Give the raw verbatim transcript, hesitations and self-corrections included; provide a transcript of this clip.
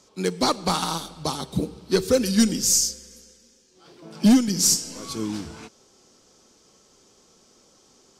ne baba baako your friend Eunice Eunice